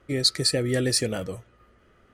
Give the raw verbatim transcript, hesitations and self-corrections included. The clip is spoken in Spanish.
es que se había lesionado.